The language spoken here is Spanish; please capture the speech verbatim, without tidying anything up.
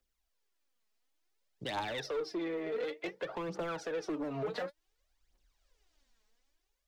Ya, eso sí, este joven sabe hacer eso con mucha